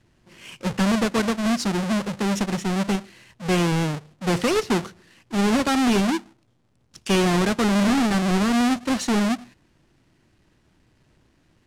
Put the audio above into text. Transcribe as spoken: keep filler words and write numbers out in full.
Estamos de acuerdo con eso, dijo este vicepresidente de, de Facebook. Y dijo también que ahora por lo menos en la nueva administración